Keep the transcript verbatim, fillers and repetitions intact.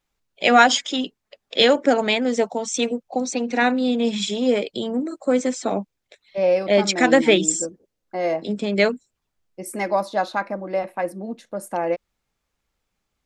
Eu acho que eu, pelo menos, eu consigo concentrar minha energia em uma coisa só, É, eu é, de cada também, vez, amiga. É, entendeu? esse negócio de achar que a mulher faz múltiplas tarefas